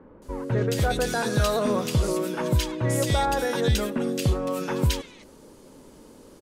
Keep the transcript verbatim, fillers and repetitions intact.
Baby, stop it and know. Your body, you know.